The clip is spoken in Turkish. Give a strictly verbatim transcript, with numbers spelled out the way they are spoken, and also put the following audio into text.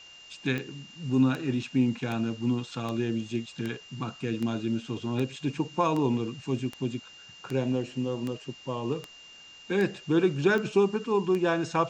İşte, buna erişme imkânı, bunu sağlayabilecek, işte, makyaj malzemesi olsun, hepsi de çok pahalı onların. Ufacık ufacık kremler, şunlar bunlar çok pahalı. Evet, böyle güzel bir sohbet oldu. Yani,